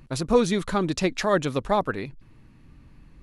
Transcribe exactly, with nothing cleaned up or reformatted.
I suppose you've come to take charge of the property.